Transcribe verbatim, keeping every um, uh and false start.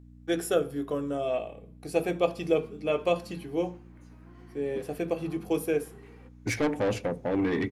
avec ça, vu qu'on a que ça fait partie de la, de la partie, tu vois. C'est, ça fait partie du process. Je comprends, je comprends, mais